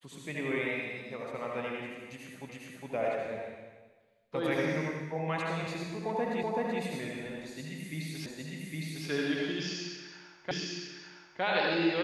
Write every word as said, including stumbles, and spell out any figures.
superior em relacionado a nível de dificuldade, né? Então é que o jogo ficou mais conhecido por conta disso, por conta disso mesmo, né? De ser difícil, de ser difícil. Ser difícil. Cara, e